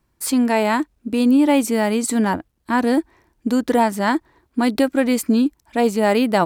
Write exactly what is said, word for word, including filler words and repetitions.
सिंगाया बेनि रायजोआरि जुनार आरो दूधराजआ मध्य प्रदेशनि रायजोआरि दाउ।